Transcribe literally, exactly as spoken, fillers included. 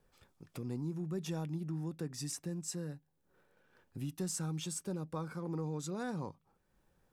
To není vůbec žádný důvod existence. Víte sám, že jste napáchal mnoho zlého.